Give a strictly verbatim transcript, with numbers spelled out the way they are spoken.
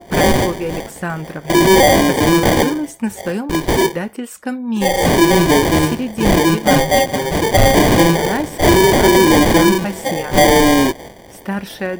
Прасковья Александровна расположилась на своем председательском месте в середине диванчика. Принялась раскладывать там косяк. Старшая